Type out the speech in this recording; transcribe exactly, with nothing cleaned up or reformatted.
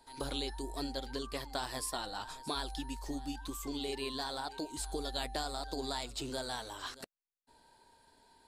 भर ले तू अंदर दिल कहता है साला, माल की भी खूबी तू सुन ले रे लाला, तो इसको लगा डाला तो लाइव झिंगा लाला।